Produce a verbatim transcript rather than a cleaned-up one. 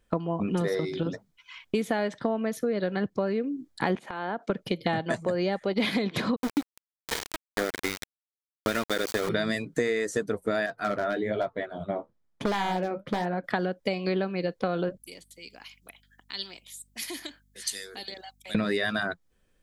como nosotros. Increíble. ¿Y sabes cómo me subieron al podium? Alzada, porque ya no podía apoyar el tobillo. Bueno, pero seguramente ese trofeo habrá valido la pena, ¿no? Claro, claro, acá lo tengo y lo miro todos los días y digo, ay, bueno, al menos Qué chévere. valió la pena. Bueno, Diana,